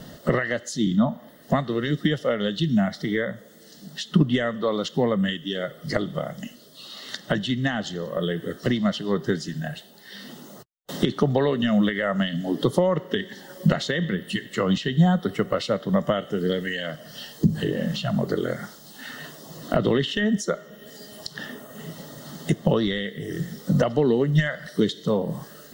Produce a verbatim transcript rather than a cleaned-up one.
ragazzino, quando venivo qui a fare la ginnastica studiando alla scuola media Galvani, al ginnasio, alla prima, seconda, terza ginnasio. E con Bologna ho un legame molto forte, da sempre ci, ci ho insegnato, ci ho passato una parte della mia eh, diciamo della adolescenza, e poi è, eh, da Bologna questo